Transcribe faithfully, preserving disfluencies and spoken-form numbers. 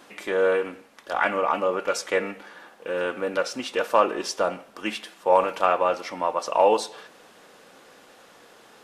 Der eine oder andere wird das kennen. Wenn das nicht der Fall ist, dann bricht vorne teilweise schon mal was aus.